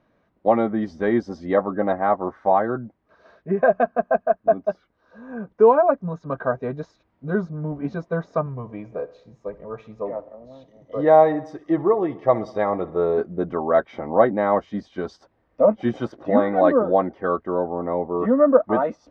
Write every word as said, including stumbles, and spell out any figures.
one of these days, is he ever going to have her fired? Yeah. Though I like Melissa McCarthy, I just, there's movies, just there's some movies that she's like, where she's a but, yeah, it's it really comes down to the, the direction. Right now, she's just, Don't, she's just playing remember, like one character over and over. Do you remember with, I